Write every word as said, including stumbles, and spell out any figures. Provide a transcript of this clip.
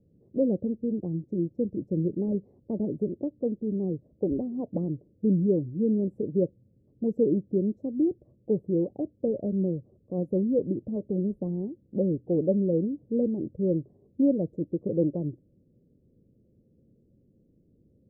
Đây là thông tin đáng chú ý trên thị trường hiện nay và đại diện các công ty này cũng đã họp bàn tìm hiểu nguyên nhân sự việc. Một số ý kiến cho biết cổ phiếu ép tê em có dấu hiệu bị thao túng giá bởi cổ đông lớn Lê Mạnh Thường, nguyên là Chủ tịch Hội đồng Quản